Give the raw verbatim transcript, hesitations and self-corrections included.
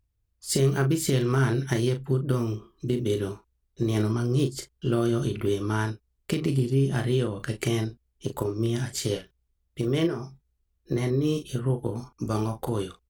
Ceng abicel man aye pud dong bibedo nino mangic loyo i dwe man ki digri aryo keken i kom mia acel. Pi meno nen ni iruko bongo koyo.